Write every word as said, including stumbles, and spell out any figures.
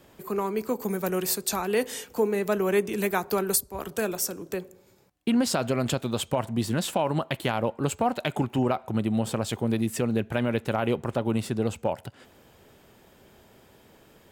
economico, come valore sociale, come valore legato allo sport e alla salute. Il messaggio lanciato da Sport Business Forum è chiaro: lo sport è cultura, come dimostra la seconda edizione del premio letterario Protagonisti dello Sport.